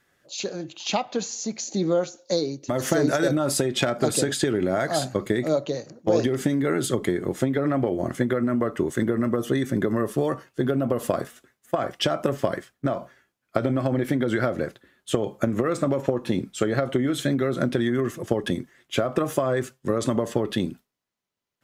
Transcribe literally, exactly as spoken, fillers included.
Ch chapter sixty, verse eight. My friend, I did that, not say chapter okay. sixty. Relax. Uh, okay. Okay. Hold Wait. your fingers. Okay. Oh, finger number one, finger number two, finger number three, finger number four, finger number five. Five. Chapter five. Now, I don't know how many fingers you have left. So, in verse number fourteen. So, you have to use fingers until you use fourteen. Chapter five, verse number fourteen.